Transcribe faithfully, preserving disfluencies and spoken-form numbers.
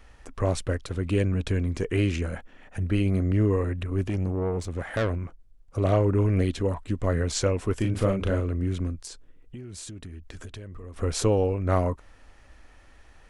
The prospect of again returning to Asia and being immured within the walls of a harem, allowed only to occupy herself with infantile amusements, ill-suited to the temper of her soul now